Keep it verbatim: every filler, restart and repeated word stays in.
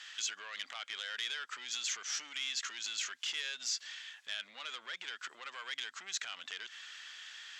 are growing in popularity. There are cruises for foodies, cruises for kids, and one of the regular, one of our regular cruise commentators